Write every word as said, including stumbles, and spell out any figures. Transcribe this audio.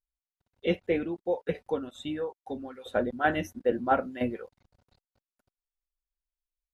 Este grupo es conocido como los alemanes del Mar Negro.